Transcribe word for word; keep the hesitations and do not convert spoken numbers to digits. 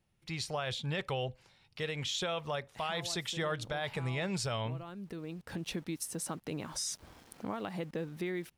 slash nickel getting shoved like five, six yards back in the end zone. What I'm doing contributes to something else. Right? I had the very